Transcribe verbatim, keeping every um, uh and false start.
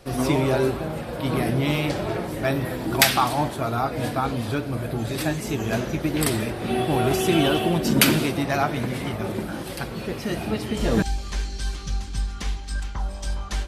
Céréales qui gagnait, ben, grands-parents tout à l'heure, qui parlent, nous autres, nous avons fait une céréale qui peut dérouler. Bon, les céréales continuent, qui étaient dans l'avenir.